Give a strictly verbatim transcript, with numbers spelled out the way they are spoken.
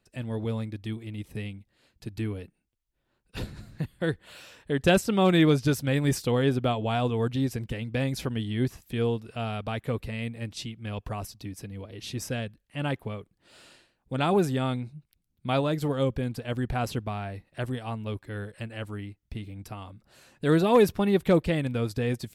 and were willing to do anything to do it. her, her testimony was just mainly stories about wild orgies and gangbangs from a youth fueled uh, by cocaine and cheap male prostitutes anyway. She said, and I quote, "When I was young, my legs were open to every passerby, every onlooker, and every peeking Tom. There was always plenty of cocaine in those days to